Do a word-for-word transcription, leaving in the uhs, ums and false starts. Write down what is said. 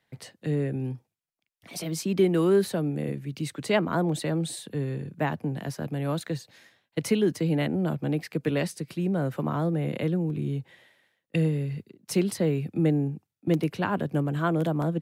Øhm, altså jeg vil sige, det er noget, som øh, vi diskuterer meget i museumsverdenen. Øh, altså at man jo også skal have tillid til hinanden, og at man ikke skal belaste klimaet for meget med alle mulige øh, tiltag. Men, men det er klart, at når man har noget, der er meget